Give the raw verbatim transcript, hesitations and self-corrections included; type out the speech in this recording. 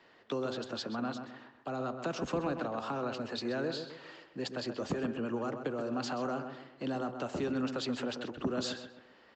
todas estas semanas para adaptar su forma de trabajar a las necesidades de esta situación en primer lugar, pero además ahora en la adaptación de nuestras infraestructuras